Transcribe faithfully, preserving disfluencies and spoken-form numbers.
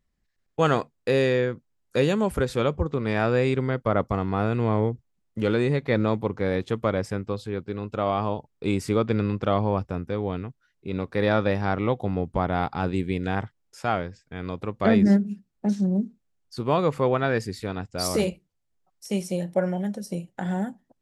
Bueno, eh, ella me ofreció la oportunidad de irme para Panamá de nuevo. Yo le dije que no, porque de hecho para ese entonces yo tenía un trabajo y sigo teniendo un trabajo bastante bueno y no quería dejarlo como para adivinar, ¿sabes? En otro Ujú, país. ujú. Supongo que fue buena decisión hasta ahora. Sí, sí, sí, por el momento sí. Ajá.